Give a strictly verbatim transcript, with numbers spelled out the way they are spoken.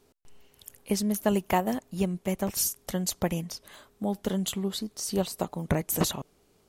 És més delicada i amb pètals transparents, molt translúcids si els toca un raig de sol.